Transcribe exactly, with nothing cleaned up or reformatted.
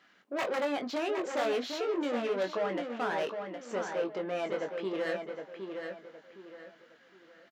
"What would Aunt Jane say if she knew you were going to fight?" Cicely demanded of Peter.